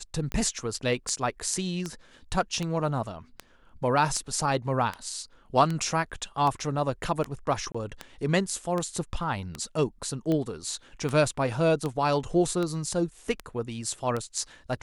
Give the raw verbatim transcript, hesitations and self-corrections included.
tempestuous lakes like seas touching one another, morass beside morass, one tract after another covered with brushwood, immense forests of pines, oaks, and alders, traversed by herds of wild horses, and so thick were these forests that